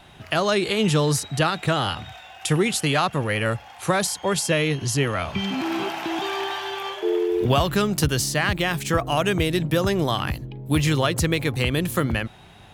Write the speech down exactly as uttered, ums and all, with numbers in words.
L A Angels dot com. To reach the operator, press or say zero. Welcome to the SAG-AFTRA Automated Billing Line. Would you like to make a payment from mem-